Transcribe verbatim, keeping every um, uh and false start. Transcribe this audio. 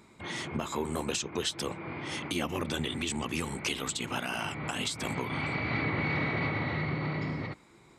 bajo un nombre supuesto, y abordan el mismo avión que los llevará a Estambul.